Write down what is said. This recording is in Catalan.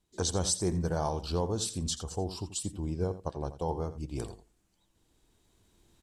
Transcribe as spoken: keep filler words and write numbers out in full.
es va estendre als joves fins que fou substituïda per la toga viril.